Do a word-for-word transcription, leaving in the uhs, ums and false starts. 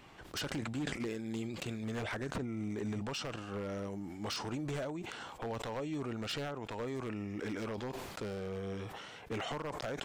بشكل كبير، لان يمكن من الحاجات اللي البشر مشهورين بيها قوي هو تغير المشاعر وتغير الارادات الحرة بتاعتهم